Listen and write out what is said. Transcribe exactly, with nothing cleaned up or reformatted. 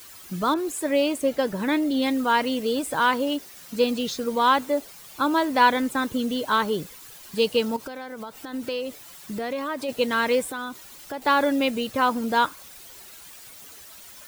bumps race हिक घणनि ॾींहनि वारी रेस आहे जंहिं जी शुरूआति अमलदारनि सां थींदी आहे, जेके मुक़रर वक़्तनि ते दरियाह जे किनारे सां क़तारुनि में बीठा हूंदा